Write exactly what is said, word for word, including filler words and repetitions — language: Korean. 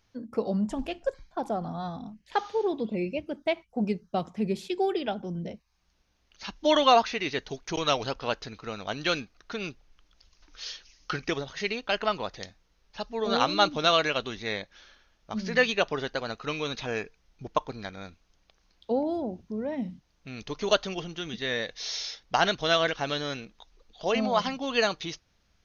그 엄청 깨끗하잖아. 삿포로도 되게 깨끗해? 거기 막 되게 시골이라던데. 삿포로가 확실히 이제 도쿄나 오사카 같은 그런 완전 큰 그런 때보다 확실히 깔끔한 것 같아. 삿포로는 오, 암만 번화가를 가도 이제 막 응. 쓰레기가 버려졌다거나 그런 거는 잘 못 봤거든 나는. 오, 그래. 음, 도쿄 같은 곳은 좀 이제 많은 번화가를 가면은 거의 뭐 어, 한국이랑 비슷